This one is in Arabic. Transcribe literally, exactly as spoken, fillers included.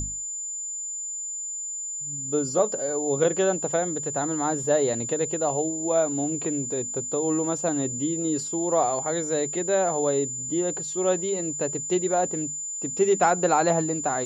بالظبط. وغير كده انت فاهم بتتعامل معاه ازاي، يعني كده كده هو ممكن ت- ت- تقول له مثلا اديني صورة او حاجة زي كده، هو يديلك الصورة دي، انت تبتدي بقى تم... تبتدي تعدل عليها اللي انت عايزه.